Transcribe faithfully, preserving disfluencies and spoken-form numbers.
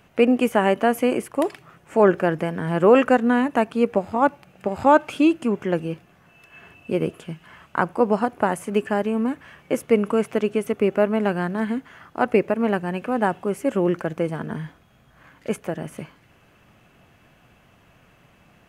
Pin की सहायता से इसको फोल्ड कर देना है, रोल करना है ताकि ये बहुत बहुत ही क्यूट लगे। ये देखिए आपको बहुत पास से दिखा रही हूँ मैं। इस पिन को इस तरीके से पेपर में लगाना है और पेपर में लगाने के बाद आपको इसे रोल करते जाना है इस तरह से।